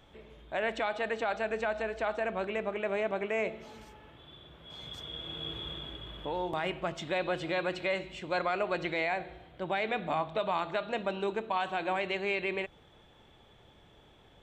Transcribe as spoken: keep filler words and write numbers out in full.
अरे चाचा रे चाचा रे चाचा रे चाचा रे भगले भगले भैया भगले। ओ भाई बच गए बच गए बच गए, शुक्र मानो बच गए यार। तो भाई मैं भागता भागता अपने बंदों के पास आ गया। भाई देखो ये रे मेरे